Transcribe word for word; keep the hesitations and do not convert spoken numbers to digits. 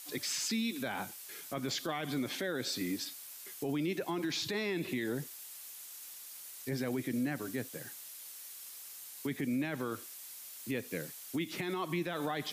exceed that of the scribes and the Pharisees, what we need to understand here is that we could never get there. We could never get there. We cannot be that righteous.